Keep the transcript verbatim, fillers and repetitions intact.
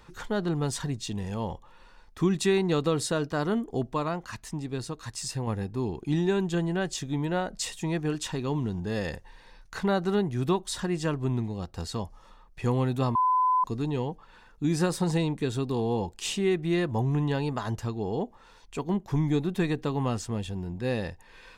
큰아들만 살이 찌네요. 둘째인 여덟 살 딸은 오빠랑 같은 집에서 같이 생활해도 일 년 전이나 지금이나 체중에 별 차이가 없는데 큰아들은 유독 살이 잘 붙는 것 같아서 병원에도 한번 갔거든요. 의사 선생님께서도 키에 비해 먹는 양이 많다고 조금 굶겨도 되겠다고 말씀하셨는데